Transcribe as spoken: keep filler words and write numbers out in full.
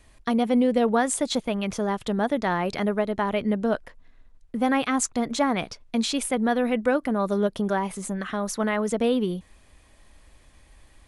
I never knew there was such a thing until after Mother died and I read about it in a book. Then I asked Aunt Janet, and she said Mother had broken all the looking glasses in the house when I was a baby.